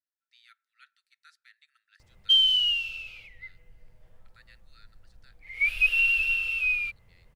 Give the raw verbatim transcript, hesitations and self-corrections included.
Tiap bulan tuh kita spending enam belas juta. Nah, pertanyaan gua, enam belas juta